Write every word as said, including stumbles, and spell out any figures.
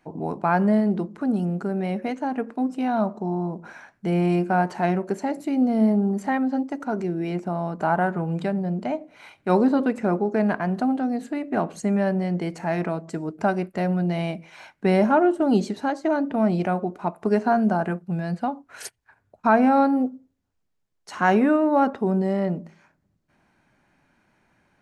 뭐 많은 높은 임금의 회사를 포기하고 내가 자유롭게 살 수 있는 삶을 선택하기 위해서 나라를 옮겼는데 여기서도 결국에는 안정적인 수입이 없으면은 내 자유를 얻지 못하기 때문에 매 하루 종일 이십사 시간 동안 일하고 바쁘게 사는 나를 보면서 과연 자유와 돈은